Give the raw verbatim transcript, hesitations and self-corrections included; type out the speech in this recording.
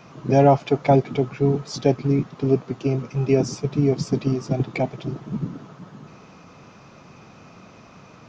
Thereafter Calcutta grew steadily till it became India's city of cities and capital.